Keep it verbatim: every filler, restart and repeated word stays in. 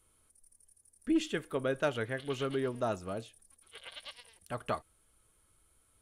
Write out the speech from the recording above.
Piszcie w komentarzach, jak możemy ją nazwać. Tak, tak.